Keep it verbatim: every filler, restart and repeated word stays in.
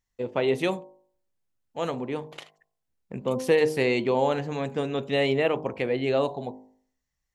eh, falleció, bueno, murió. Entonces, eh, yo en ese momento no tenía dinero porque había llegado como